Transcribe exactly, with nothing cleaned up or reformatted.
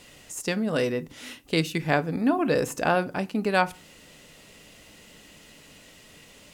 stimulated, in case you haven't noticed. Uh, I can get off